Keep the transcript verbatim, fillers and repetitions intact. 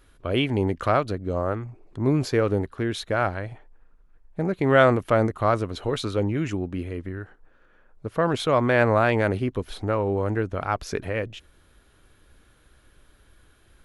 By evening the clouds had gone, the moon sailed in a clear sky, and looking round to find the cause of his horse's unusual behavior, the farmer saw a man lying on a heap of snow under the opposite hedge.